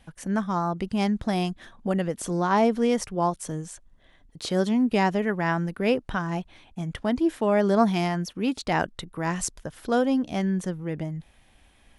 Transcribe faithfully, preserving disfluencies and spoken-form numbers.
box in the hall began playing one of its liveliest waltzes. The children gathered around the great pie, and twenty-four little hands reached out to grasp the floating ends of ribbon.